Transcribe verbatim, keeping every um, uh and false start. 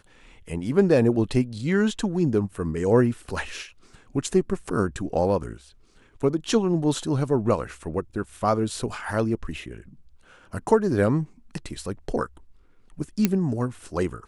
and even then it will take years to wean them from Maori flesh, which they prefer to all others, for the children will still have a relish for what their fathers so highly appreciated. According to them, it tastes like pork, with even more flavor.